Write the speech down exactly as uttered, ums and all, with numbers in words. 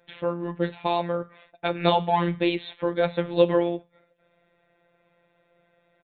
for Rupert Palmer, a Melbourne-based progressive Liberal.